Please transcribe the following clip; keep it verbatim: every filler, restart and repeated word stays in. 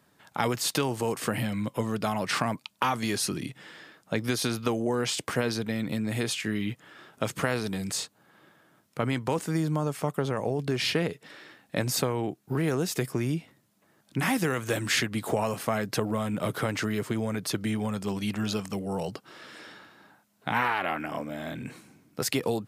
I would still vote for him over Donald Trump, obviously. Like, this is the worst president in the history of presidents. But, I mean, both of these motherfuckers are old as shit. And so, realistically, neither of them should be qualified to run a country if we wanted to be one of the leaders of the world. I don't know, man. Let's get old